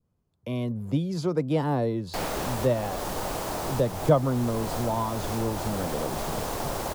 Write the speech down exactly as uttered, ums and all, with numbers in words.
And these are the guys that that govern those laws, rules, and regulations.